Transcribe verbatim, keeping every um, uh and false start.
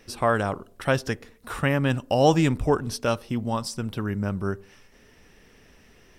his heart out, tries to cram in all the important stuff he wants them to remember.